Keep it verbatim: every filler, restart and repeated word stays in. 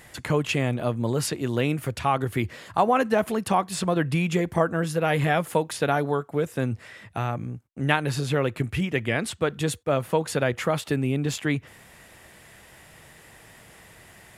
to co-chan of Melissa Elaine Photography. I want to definitely talk to some other D J partners that I have, folks that I work with and um, not necessarily compete against, but just uh, folks that I trust in the industry.